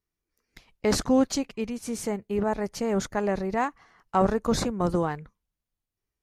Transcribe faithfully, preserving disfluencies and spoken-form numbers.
Esku hutsik iritsi zen Ibarretxe Euskal Herrira, aurreikusi moduan.